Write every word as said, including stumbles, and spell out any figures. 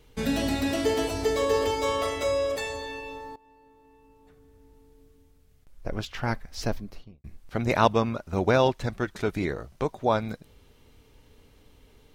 That was track seventeen from the album The Well-Tempered Clavier, Book One,